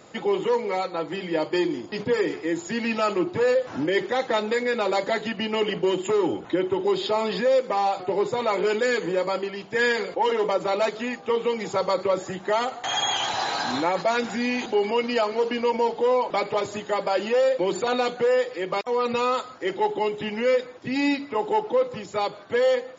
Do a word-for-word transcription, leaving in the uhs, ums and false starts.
Kozonga na vili ya Beni. Ite esili nanu te me kaka ndenge na lakaki bino liboso ke toko changer ba toko sala relève ya ba militaire oyo bazalaki tozongisa bato asika na banzi bomoni yango bino moko bato asika baye mosala pe e bawana eko continue ti toko kotisa pe